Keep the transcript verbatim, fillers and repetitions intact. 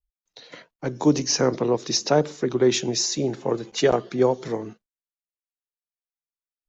A good example of this type of regulation is seen for the T R P operon.